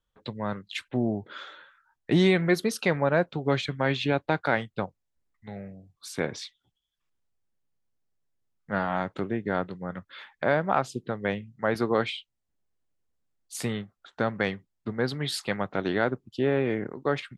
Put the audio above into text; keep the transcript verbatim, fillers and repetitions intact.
mano. Tipo, e mesmo esquema, né? Tu gosta mais de atacar, então, no C S. Ah, tô ligado, mano. É massa também, mas eu gosto. Sim, também. Do mesmo esquema, tá ligado? Porque eu gosto.